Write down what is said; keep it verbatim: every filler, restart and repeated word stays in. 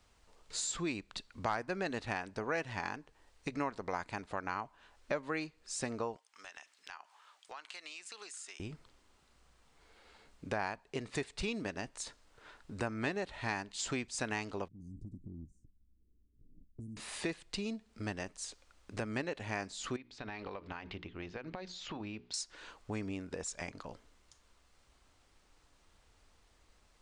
swept by the minute hand, the red hand, ignore the black hand for now, every single minute. Now, one can easily see that in fifteen minutes, the minute hand sweeps an angle of in fifteen minutes, the minute hand sweeps an angle of ninety degrees, and by sweeps we mean this angle.